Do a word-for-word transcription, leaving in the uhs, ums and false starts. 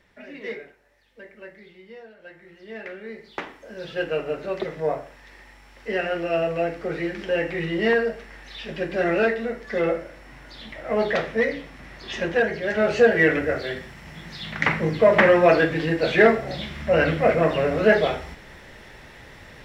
Si, la, la cuisinière, la cuisinière, lui, c'était autrefois. Et la, la, la, la cuisinière, c'était une règle que au café, c'est elle qui venait servir le café. Pourquoi pour avoir des visitations, on ne passe pas, on ne faisait pas.